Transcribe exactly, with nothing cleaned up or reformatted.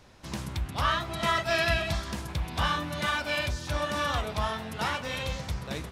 বাংলাদেশ বাংলাদেশ সোনার বাংলাদেশ।